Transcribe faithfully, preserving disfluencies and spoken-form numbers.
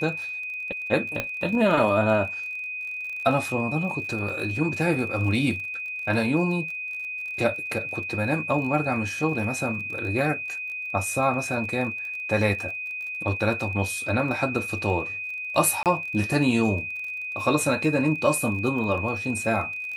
يا ابني يا ابني انا انا انا في رمضان أنا كنت ب- اليوم بتاعي بيبقى مريب. انا يومي ك... ك... كنت بنام اول ما ارجع من الشغل، مثلا رجعت على الساعه مثلا كام، تلاتة او تلاتة ونص، انام لحد الفطار، اصحى لتاني يوم. خلاص انا كده نمت اصلا من ضمن ال اربعة وعشرين ساعه.